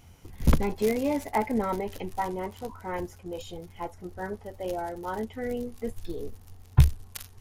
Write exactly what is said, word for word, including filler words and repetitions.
Nigeria's Economic and Financial Crimes Commission has confirmed that they are monitoring the scheme.